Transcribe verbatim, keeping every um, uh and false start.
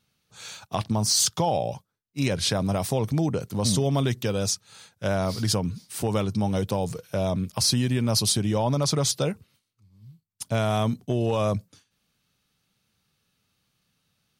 att man ska erkänna det här folkmordet. Det var mm. så man lyckades eh, liksom få väldigt många utav eh, assyriernas och syrianernas röster. Mm. Eh, och